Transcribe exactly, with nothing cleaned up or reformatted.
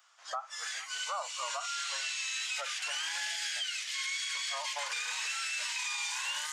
That's the lead as well, so that's the lead.